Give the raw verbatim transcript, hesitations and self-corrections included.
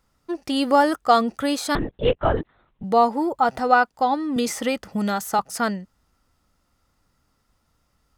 Turntable concretion एकल, बहु अथवा कम मिश्रित हुन सक्छन्।